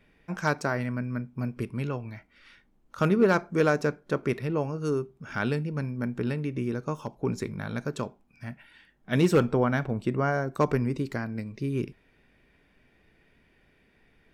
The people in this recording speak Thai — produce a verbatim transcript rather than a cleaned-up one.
ตั้งคาใจเนี่ยมันมันมันปิดไม่ลงไงคราวนี้เวลาเวลาจะจะปิดให้ลงก็คือหาเรื่องที่มันมันเป็นเรื่องดีๆแล้วก็ขอบคุณสิ่งนั้นแล้วก็จบนะอันนี้ส่วนตัวนะผมคิดว่าก็เป็นวิธีการหนึ่งที่